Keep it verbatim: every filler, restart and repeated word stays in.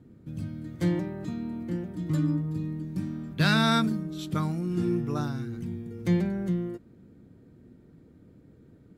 Diamond stone blind.